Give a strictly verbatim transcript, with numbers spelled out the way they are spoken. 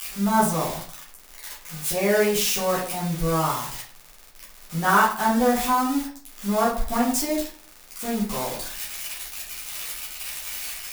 muzzle, very short and broad, not underhung nor pointed, wrinkled.